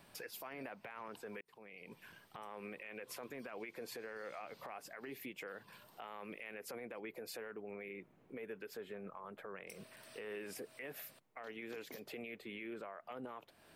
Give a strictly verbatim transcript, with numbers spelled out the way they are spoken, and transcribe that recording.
It's finding that balance in between, um, and it's something that we consider uh, across every feature, um, and it's something that we considered when we made the decision on Terrain, is if our users continue to use our unoptimized